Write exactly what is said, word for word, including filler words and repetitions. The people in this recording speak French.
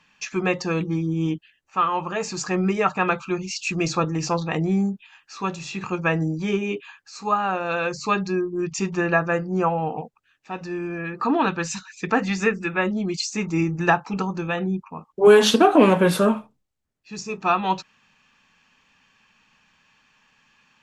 Tu peux mettre euh, les... Enfin, en vrai, ce serait meilleur qu'un McFlurry si tu mets soit de l'essence vanille, soit du sucre vanillé, soit, euh, soit de, tu sais, de la vanille en... Enfin, de... Comment on appelle ça? C'est pas du zeste de vanille, mais tu sais, des, de la poudre de vanille, quoi. Ouais, je sais pas comment on appelle ça. Je sais pas, mais en